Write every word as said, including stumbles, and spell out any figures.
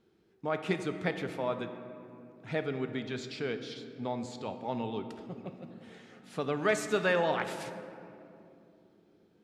My kids are petrified that heaven would be just church non-stop, on a loop, for the rest of their life.